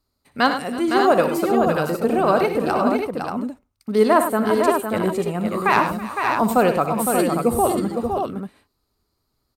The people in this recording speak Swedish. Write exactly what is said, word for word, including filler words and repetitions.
Men det gör det också onödigt rörigt ibland. ibland. Vi läste en artikel i tidningen Chef om företaget Sigholm